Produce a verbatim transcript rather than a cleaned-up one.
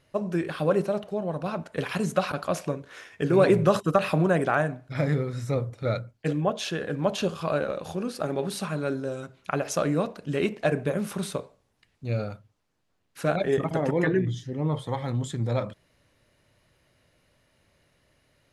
صد حوالي ثلاث كور ورا بعض، الحارس ضحك اصلا، اللي هو ايه اه. الضغط ده، ارحمونا يا جدعان. ايوه بالظبط فعلا. الماتش الماتش خ- خلص، انا ببص على ال... على الاحصائيات لقيت اربعين فرصه. يا لا فانت بصراحه انا بقول لك بتتكلم. برشلونه بصراحه الموسم ده لا.